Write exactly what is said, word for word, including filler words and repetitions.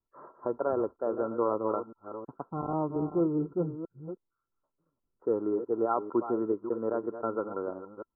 हट रहा है लगता है जन थोड़ा थोड़ा। हाँ बिल्कुल बिल्कुल। चलिए चलिए आप पूछे भी देखिए मेरा कितना जंग लगाएगा।